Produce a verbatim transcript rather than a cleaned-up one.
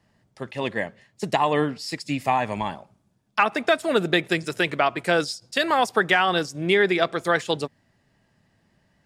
per kilogram. It's one dollar sixty-five a mile. I think that's one of the big things to think about because ten miles per gallon is near the upper thresholds of